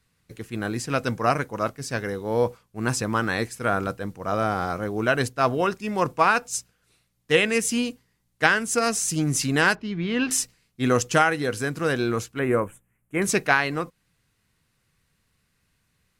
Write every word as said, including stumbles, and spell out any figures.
que finalice la temporada. Recordar que se agregó una semana extra a la temporada regular. Está Baltimore, Pats, Tennessee, Kansas, Cincinnati, Bills y los Chargers dentro de los playoffs. ¿Quién se cae? ¿No?